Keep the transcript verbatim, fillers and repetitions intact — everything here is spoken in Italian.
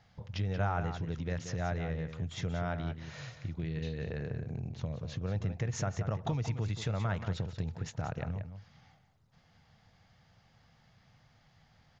generale sulle diverse aree funzionali, di cui, eh, insomma, sicuramente interessante, però come si posiziona Microsoft in quest'area, no?